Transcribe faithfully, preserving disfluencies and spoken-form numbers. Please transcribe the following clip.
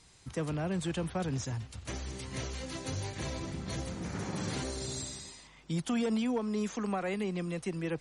Itiavana renjoetra amin'ny farany izany. Itoy anio amin'ny folo maraina eny amin'ny anteny